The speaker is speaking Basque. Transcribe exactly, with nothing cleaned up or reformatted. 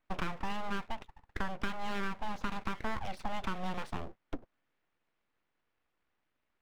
Kanpainatik konpainia bati ezarritako itzuli handiena zen.